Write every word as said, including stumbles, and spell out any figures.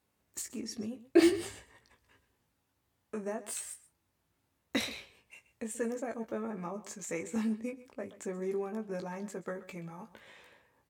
Excuse me. That's as soon as I opened my mouth to say something, like to read one of the lines, a burp came out.